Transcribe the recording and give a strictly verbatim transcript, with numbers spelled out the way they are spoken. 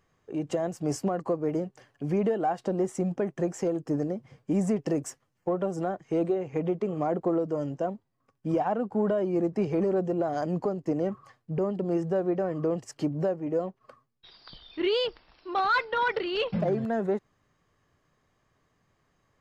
ಈ chance miss ಮಾಡ್ಕೋಬೇಡಿ. Video ಲಾಸ್ಟಲ್ಲಿ ಸಿಂಪಲ್ ಟ್ರಿಕ್ಸ್ ಹೇಳ್ತಿದ್ದೀನಿ, ಈಸಿ ಟ್ರಿಕ್ಸ್, ಫೋಟೋಸ್ನ ಹೇಗೆ ಎಡಿಟಿಂಗ್ ಮಾಡ್ಕೊಳ್ಳೋದು ಅಂತ. ಯಾರು ಕೂಡ ಈ ರೀತಿ ಹೇಳಿರೋದಿಲ್ಲ ಅನ್ಕೊಂತೀನಿ. Don't miss the video and don't skip the video. ಟೈಮ್ನ ವೇಸ್ಟ್